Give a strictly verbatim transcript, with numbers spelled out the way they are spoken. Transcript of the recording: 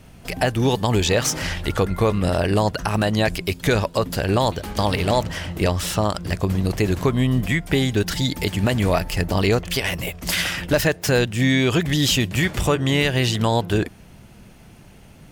Adour dans le Gers, les Comcom Landes Armagnac et Cœur Haute Landes dans les Landes et enfin la communauté de communes du Pays de Trie et du Magnoac dans les Hautes-Pyrénées. La fête du rugby du premier régiment de